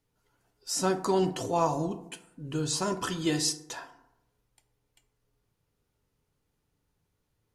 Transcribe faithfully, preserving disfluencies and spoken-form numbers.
cinquante-trois route de Saint-Priest